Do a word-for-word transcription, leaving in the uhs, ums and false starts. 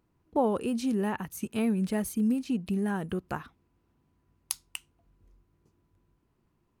pọ̀ èjìlá àti ẹ̀rin já sí méjìdínláàádọ́ta.